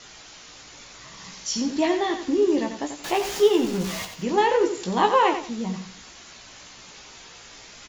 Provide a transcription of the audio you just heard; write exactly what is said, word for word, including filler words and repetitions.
Чемпионат мира по скакению. Беларусь, Словакия.